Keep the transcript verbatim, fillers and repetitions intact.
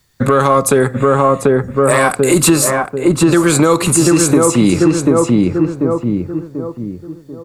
Berhalter, Berhalter, Berhalter. It just, it just, there was no consistency. There was no consistency.